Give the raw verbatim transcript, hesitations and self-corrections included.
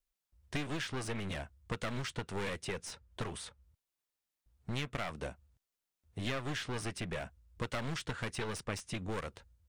Ты вышла за меня, потому что твой отец – трус. Неправда. Я вышла за тебя, потому что хотела спасти город,